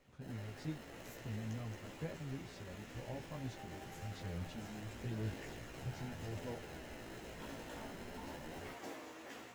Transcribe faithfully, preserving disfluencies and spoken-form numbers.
Kriminalitet, men om retfærdighed særligt på ofrenes skole, konservative udspillet. Partiet foreslår